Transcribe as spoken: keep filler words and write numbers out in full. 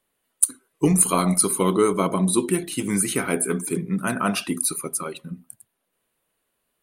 Umfragen zufolge war beim subjektiven Sicherheitsempfinden ein Anstieg zu verzeichnen.